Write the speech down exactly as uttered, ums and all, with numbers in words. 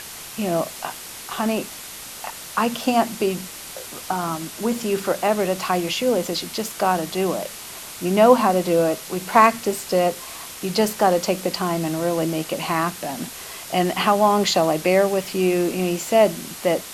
you know, honey, I can't be um, with you forever to tie your shoelaces. You just got to do it. You know how to do it. We practiced it. You just got to take the time and really make it happen. And how long shall I bear with you? You know, he said that